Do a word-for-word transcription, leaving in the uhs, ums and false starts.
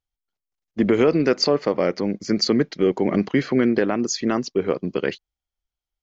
Die Behörden der Zollverwaltung sind zur Mitwirkung an Prüfungen der Landesfinanzbehörden berechtigt.